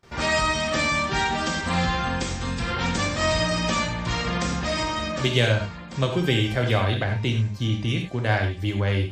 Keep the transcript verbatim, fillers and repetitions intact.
Bây giờ, mời quý vị theo dõi bản tin chi tiết của đài vê o a.